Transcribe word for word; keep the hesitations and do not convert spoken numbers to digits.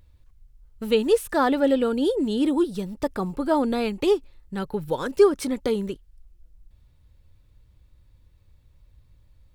Venice కాలువలలోని నీరు ఎంత కంపుగా ఉన్నాయంటే నాకు వాంతి వచ్చినట్టయింది.